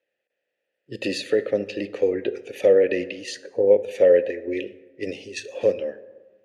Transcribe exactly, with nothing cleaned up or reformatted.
It is frequently called the Faraday disk or the Faraday wheel in his honor.